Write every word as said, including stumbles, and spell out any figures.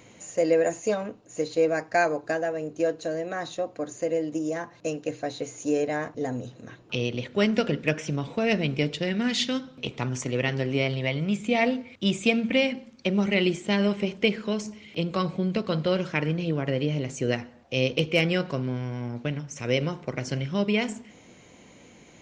celebración se lleva a cabo cada veintiocho de mayo por ser el día en que falleciera la misma. Eh, les cuento que el próximo jueves veintiocho de mayo estamos celebrando el Día del Nivel Inicial y siempre hemos realizado festejos en conjunto con todos los jardines y guarderías de la ciudad. Eh, este año, como bueno, sabemos por razones obvias,